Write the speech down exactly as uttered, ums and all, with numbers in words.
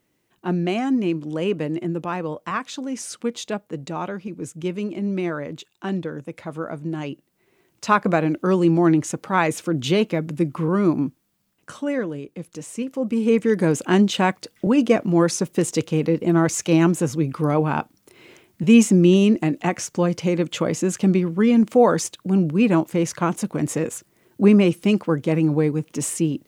A man named Laban in the Bible actually switched up the daughter he was giving in marriage under the cover of night. Talk about an early morning surprise for Jacob, the groom. Clearly, if deceitful behavior goes unchecked, we get more sophisticated in our scams as we grow up. These mean and exploitative choices can be reinforced when we don't face consequences. We may think we're getting away with deceit,